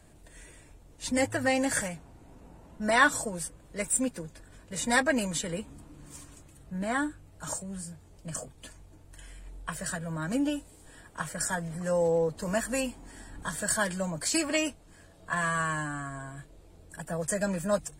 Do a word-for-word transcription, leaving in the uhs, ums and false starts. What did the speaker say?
שני תווי נכה, מאה אחוז לצמיתות, לשני הבנים שלי, מאה אחוז נכות. אף אחד לא מאמין לי, אף אחד לא תומך בי, אף אחד לא מקשיב לי. אה... אתה רוצה גם לבנות